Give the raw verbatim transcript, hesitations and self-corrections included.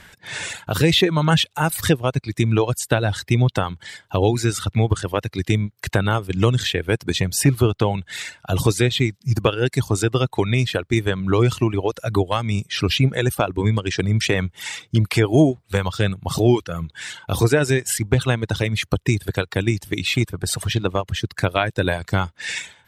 אחרי שממש אף חברת תקליטים לא רצתה להחתים אותם, הרוזז חתמו בחברת תקליטים קטנה ולא נחשבת בשם סילברטון, על חוזה שהתברר כחוזה דרקוני, שעל פיו הם לא יכלו לראות אגורה מ-שלושים אלף האלבומים הראשונים שהם ימכרו, והם אכן מכרו אותם. החוזה הזה סיבך להם את החיים משפטית וכלכלית ואישית, ובסופו של דבר פשוט קרע את הלהקה.